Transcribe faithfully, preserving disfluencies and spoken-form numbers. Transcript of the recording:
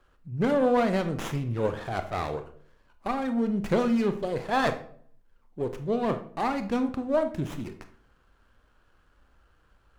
No, I haven't seen your half hour. I wouldn't tell you if I had. What's more, I don't want to see it.